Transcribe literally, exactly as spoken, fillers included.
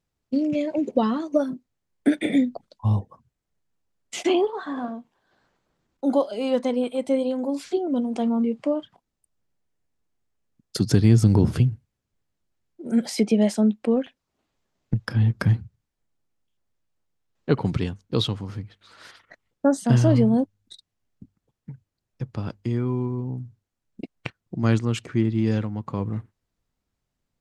Minha, um koala? Uau. Sei lá. Um gol- eu teria, eu teria um golfinho, mas não tenho onde o pôr. Tu terias um golfinho? Se eu tivesse onde pôr. Ok, ok. Eu compreendo. Eles são fofinhos. Não são, são Ah, violentos. epá, eu. O mais longe que eu iria era uma cobra.